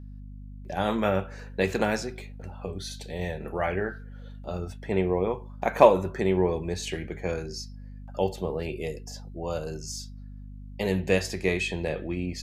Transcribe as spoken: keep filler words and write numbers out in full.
I'm uh, Nathan Isaac, the host and writer of Pennyroyal. I call it the Pennyroyal Mystery because ultimately it was an investigation that we